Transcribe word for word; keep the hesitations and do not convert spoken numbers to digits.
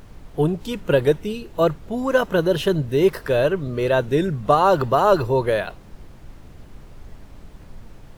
उनकी प्रगति और पूरा प्रदर्शन देखकर मेरा दिल बाग-बाग हो गया।